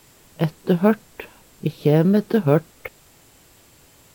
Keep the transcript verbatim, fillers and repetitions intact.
Etter hørt, vi kjem etter hørt.